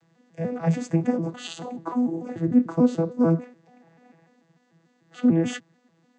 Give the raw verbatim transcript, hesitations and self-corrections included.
And I just think that looks so cool. Everything close up, look. Finish.